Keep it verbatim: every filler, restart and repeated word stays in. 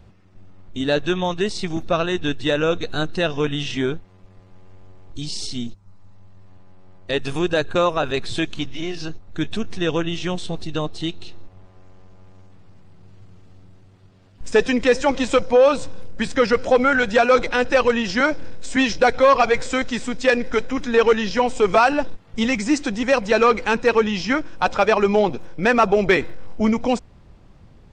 Il a demandé si vous parlez de dialogue interreligieux. Ici. Êtes-vous d'accord avec ceux qui disent que toutes les religions sont identiques? C'est une question qui se pose, puisque je promeus le dialogue interreligieux. Suis-je d'accord avec ceux qui soutiennent que toutes les religions se valent? Il existe divers dialogues interreligieux à travers le monde, même à Bombay, où nous constatons